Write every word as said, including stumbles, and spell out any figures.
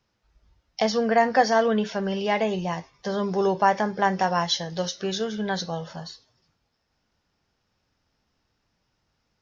És un gran casal unifamiliar aïllat, desenvolupat en planta baixa, dos pisos i unes golfes.